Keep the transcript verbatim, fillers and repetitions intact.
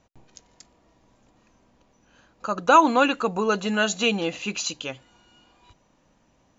когда у нолика было день рождения фиксики